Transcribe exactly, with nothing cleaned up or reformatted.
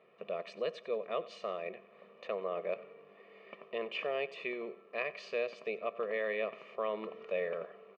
the docks. Let's go outside Telnaga and try to access the upper area from there.